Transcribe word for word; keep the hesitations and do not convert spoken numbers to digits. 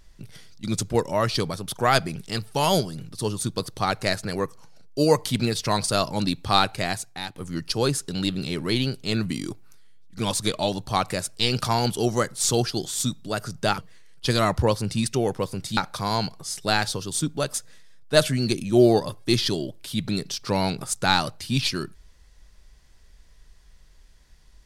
You can support our show by subscribing and following the Social Suplex Podcast Network or keeping it strong style on the podcast app of your choice and leaving a rating and review. You can also get all the podcasts and columns over at social suplex dot com. Check out our Pro Wrestling Tee store, pro wrestling tee dot com slash social suplex. That's where you can get your official Keeping It Strong style t-shirt.